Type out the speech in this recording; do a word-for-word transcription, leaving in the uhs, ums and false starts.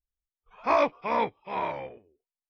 Ho, ho, ho!